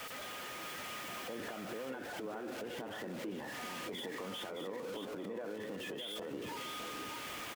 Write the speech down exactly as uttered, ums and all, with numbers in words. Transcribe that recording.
El campeón actual es Argentina, que se consagró por primera vez en su historia.